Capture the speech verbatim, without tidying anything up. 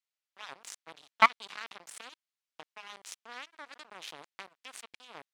Once, when he thought he had him safe, the fawn sprang over the bushes and disappeared.